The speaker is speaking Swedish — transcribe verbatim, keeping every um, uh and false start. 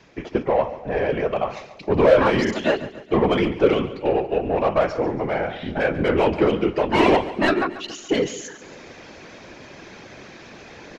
riktigt bra eh, ledarna. Och då är man ju, då går man inte runt och, och målar bergstormar med, med, med blond guld, utan då... Nej, men precis.